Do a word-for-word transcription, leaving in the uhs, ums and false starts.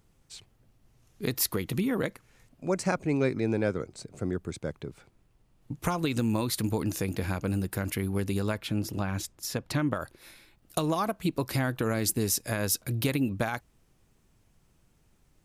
It's great to be here, Rick. What's happening lately in the Netherlands, from your perspective? Probably the most important thing to happen in the country were the elections last September. A lot of people characterize this as getting back